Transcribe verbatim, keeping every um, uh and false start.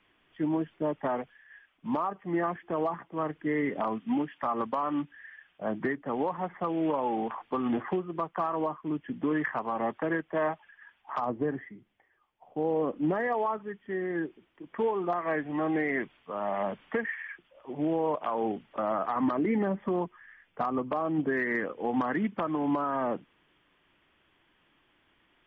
چې موږ ته تر مارچ میاشته وخت ورکړي او موږ طالبان دې ته وهڅوو او خپل نفوذ به کار واخلو چې دوی خبرو اترې ته حاضر شي. خو نه یوازې چې ټول دغه ژمنې تش و او عملي نه سو، طالبان د عمري په نومه